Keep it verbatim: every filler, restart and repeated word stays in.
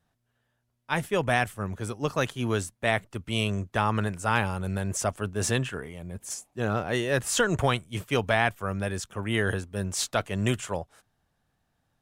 I feel bad for him because it looked like he was back to being dominant Zion and then suffered this injury. And it's, you know, at a certain point you feel bad for him that his career has been stuck in neutral.